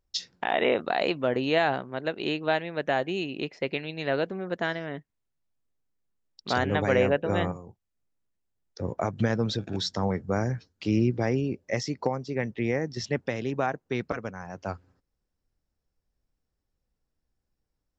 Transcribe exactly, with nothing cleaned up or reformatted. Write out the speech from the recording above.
अरे भाई बढ़िया, मतलब एक बार में बता दी। एक सेकंड भी नहीं लगा तुम्हें बताने में। चलो मानना भाई पड़ेगा अब तुम्हें। अ, तो अब मैं तुमसे पूछता हूँ एक बार कि भाई ऐसी कौन सी कंट्री है जिसने पहली बार पेपर बनाया था।